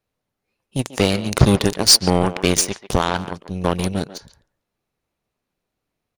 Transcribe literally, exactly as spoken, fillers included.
He then included a small basic plan of the monument.